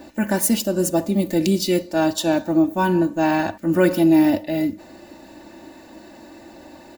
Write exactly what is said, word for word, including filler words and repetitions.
Përkatësisht edhe zbatimit të ligjit që promovon dhe për mbrojtjen e